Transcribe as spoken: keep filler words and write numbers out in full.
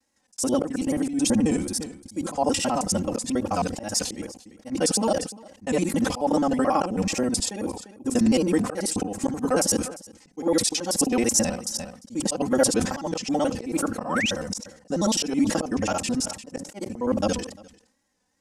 Celebrities and reviews for news. We call the shots and notes to bring out the test field. And place celebs. And we can call them on the radar no terms too. With the main request from progressive. We're just the way it sounds. We just progressive how much you want to pay for car insurance. Then let's show you cut your options and pay for a budget.